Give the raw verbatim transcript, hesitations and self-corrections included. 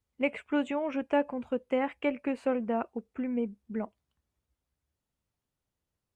L'explosion jeta contre terre quelques soldats aux plumets blancs.